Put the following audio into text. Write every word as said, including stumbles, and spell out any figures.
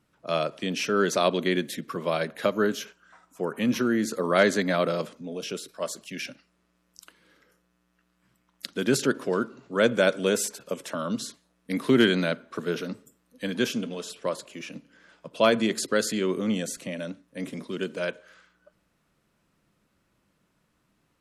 Uh, the insurer is obligated to provide coverage for injuries arising out of malicious prosecution. The district court read that list of terms included in that provision, in addition to malicious prosecution, applied the expressio unius canon, and concluded that